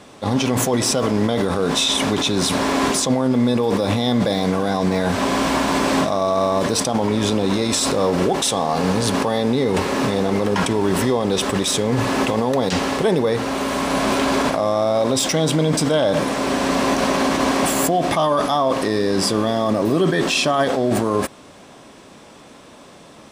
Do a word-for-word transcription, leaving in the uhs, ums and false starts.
one hundred forty-seven megahertz, which is somewhere in the middle of the ham band around there. Uh, this time I'm using a Yaesu uh, Wuxon. This is brand new, and I'm going to do a review on this pretty soon. Don't know when. But anyway, uh, let's transmit into that. Full power out is around a little bit shy over